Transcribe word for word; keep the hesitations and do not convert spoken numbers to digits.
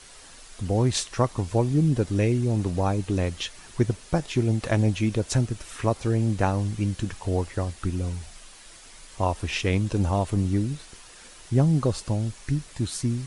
The boy struck a volume that lay on the wide ledge with a petulant energy that sent it fluttering down into the courtyard below. Half ashamed and half amused, young Gaston peeped to see